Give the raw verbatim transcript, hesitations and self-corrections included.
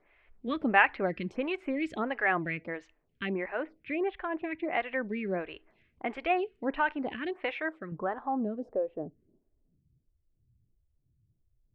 Welcome back to our continued series on the Groundbreakers. I'm your host, drainage contractor editor Bree Rohde, and today we're talking to Adam Fisher from Glenholm, Nova Scotia.